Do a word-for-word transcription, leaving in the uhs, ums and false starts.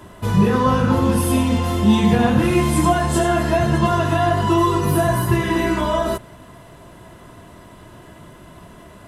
Білорусі і горить в очах отвага, тут застилі мов.